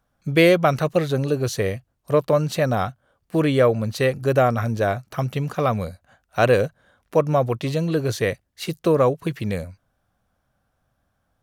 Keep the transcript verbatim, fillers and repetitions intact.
बे बान्थाफोरजों लोगोसे रतन सेनआ पुरीआव मोनसे गोदान हानजा थामथिम खालामो आरो पद्मावतीजों लोगोसे चित्तौड़आव फैफिनो।